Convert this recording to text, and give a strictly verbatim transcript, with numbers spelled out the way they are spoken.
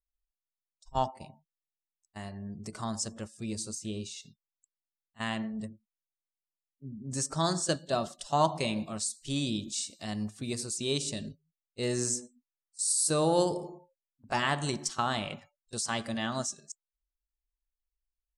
talking and the concept of free association. And this concept of talking or speech and free association is so badly tied to psychoanalysis.